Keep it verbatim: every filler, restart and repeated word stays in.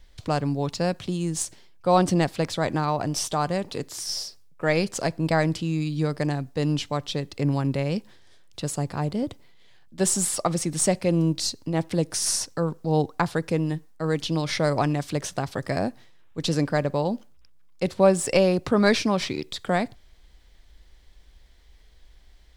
Blood and Water. Please go onto Netflix right now and start it. It's great. I can guarantee you you're going to binge watch it in one day, just like I did. This is obviously the second Netflix, or well, African original show on Netflix South Africa, which is incredible. It was a promotional shoot, correct?